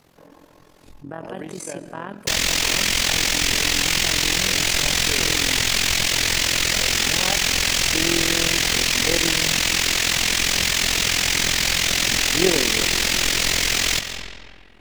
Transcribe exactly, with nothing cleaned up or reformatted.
Va participar por